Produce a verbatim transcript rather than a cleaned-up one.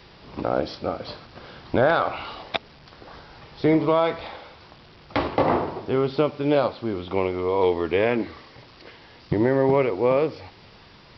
Nice, nice. Now, seems like there was something else we was going to go over, Dad. You remember what it was?